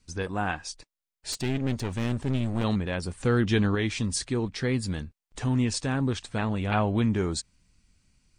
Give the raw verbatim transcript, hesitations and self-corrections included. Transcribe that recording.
that last. Statement of Anthony Wilmot. As a third-generation skilled tradesman, Tony established Valley Isle Windows